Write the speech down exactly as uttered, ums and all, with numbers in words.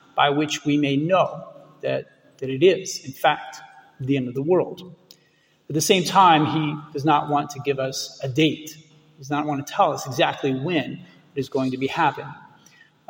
by which we may know that, that it is, in fact, the end of the world. At the same time, he does not want to give us a date. He does not want to tell us exactly when it is going to be happening.